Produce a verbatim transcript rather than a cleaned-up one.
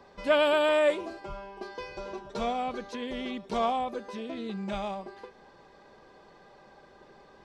day. Poverty, poverty knock.